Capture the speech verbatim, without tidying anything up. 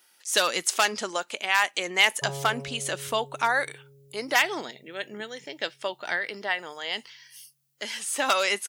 So it's fun to look at, and that's a fun piece of folk art in Dinoland. You wouldn't really think of folk art in Dinoland. So it's